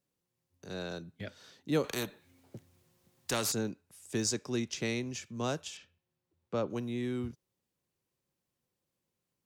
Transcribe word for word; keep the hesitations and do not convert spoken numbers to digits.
And, yep. you know, it doesn't physically change much, but when you